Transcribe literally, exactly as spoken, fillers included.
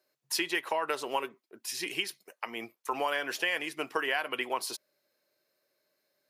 C J Carr doesn't want to – he's – I mean, from what I understand, he's been pretty adamant he wants to